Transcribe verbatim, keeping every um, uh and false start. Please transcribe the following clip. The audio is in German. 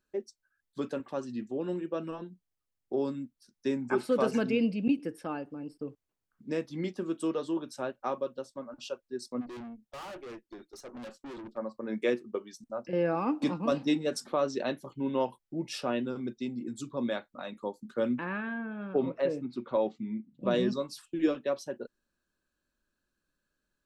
wird dann quasi die Wohnung übernommen und denen wird Ach so, quasi, dass man denen die Miete zahlt, meinst du? Ne, die Miete wird so oder so gezahlt, aber dass man anstatt, dass man denen Bargeld gibt, das hat man ja früher so getan, dass man denen Geld überwiesen hat, ja, gibt aha. man denen jetzt quasi einfach nur noch Gutscheine, mit denen die in Supermärkten einkaufen können, ah, um okay. Essen zu kaufen, weil mhm. sonst früher gab es halt